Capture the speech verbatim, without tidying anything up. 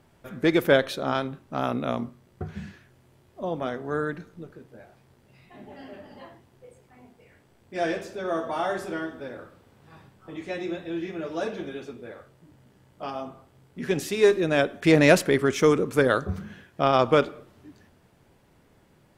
big effects on, on um, oh my word, look at that. It's kind of there. Yeah, it's, there are bars that aren't there. And you can't even, there's even a legend that isn't there. Um, you can see it in that P N A S paper, it showed up there. Uh, but